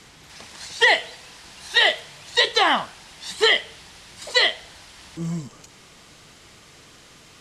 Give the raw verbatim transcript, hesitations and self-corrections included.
Sit! Sit! Sit down! Sit! Sit! Ooh.